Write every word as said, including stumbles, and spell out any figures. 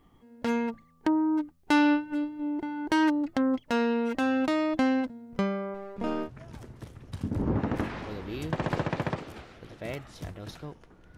For the view, for the fence, and no scope.